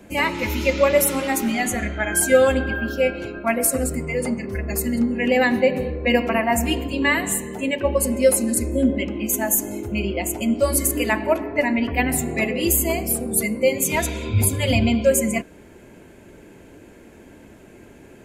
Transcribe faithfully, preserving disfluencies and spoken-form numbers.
que fije cuáles son las medidas de reparación y que fije cuáles son los criterios de interpretación es muy relevante, pero para las víctimas tiene poco sentido si no se cumplen esas medidas. Entonces, que la Corte Interamericana supervise sus sentencias es un elemento esencial.